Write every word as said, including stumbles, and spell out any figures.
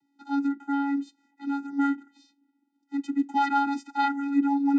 other crimes and other murders. And to be quite honest, I really don't want to